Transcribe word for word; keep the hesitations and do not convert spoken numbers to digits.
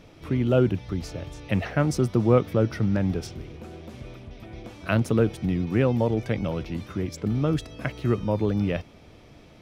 preloaded presets enhances the workflow tremendously. Antelope's new real model technology creates the most accurate modeling yet